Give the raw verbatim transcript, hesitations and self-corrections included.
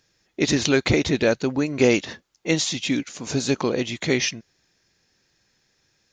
It is located at the Wingate Institute for Physical Education.